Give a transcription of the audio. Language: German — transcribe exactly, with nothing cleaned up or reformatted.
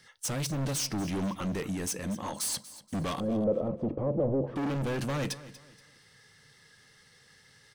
zeichnen das Studium an der I S M aus. Über hundertachtzig Partnerhochschulen weltweit